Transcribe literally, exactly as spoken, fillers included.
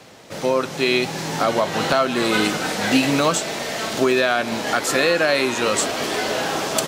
Transporte, agua potable dignos puedan acceder a ellos.